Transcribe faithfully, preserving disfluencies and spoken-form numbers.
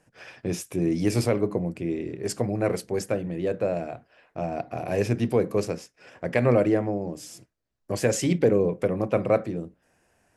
Este, y eso es algo como que es como una respuesta inmediata a, a- a ese tipo de cosas. Acá no lo haríamos, o sea, sí, pero, pero no tan rápido.